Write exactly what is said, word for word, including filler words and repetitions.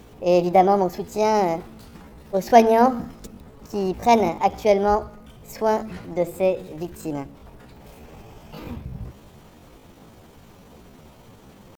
Et évidemment mon soutien aux soignants qui prennent actuellement soin de ces victimes.